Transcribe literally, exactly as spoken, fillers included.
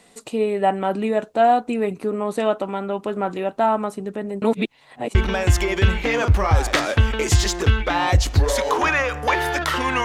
que dan más libertad y ven que uno se va tomando pues más libertad, más independiente. No, Big man's giving him a prize, but it's just a badge, bro. So quit it with the